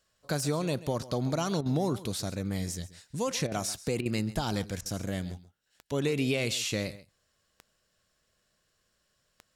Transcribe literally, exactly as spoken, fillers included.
Occasione porta un brano molto sanremese, voce era sperimentale per Sanremo, poi lei riesce